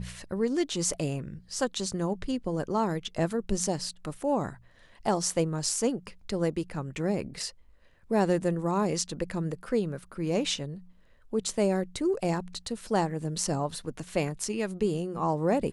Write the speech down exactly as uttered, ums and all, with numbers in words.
a religious aim, such as no people at large ever possessed before, else they must sink till they become dregs, rather than rise to become the cream of creation, which they are too apt to flatter themselves with the fancy of being already.